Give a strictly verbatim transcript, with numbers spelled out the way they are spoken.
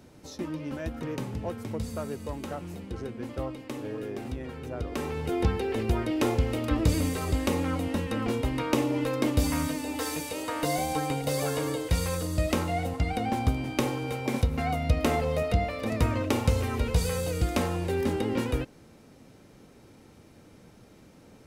trzy milimetry od podstawy pąka, żeby to nie zarobić.